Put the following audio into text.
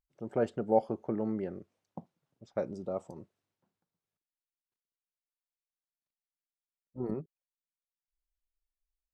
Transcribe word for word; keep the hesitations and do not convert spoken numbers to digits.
Dann vielleicht eine Woche Kolumbien. Was halten Sie davon? Mhm.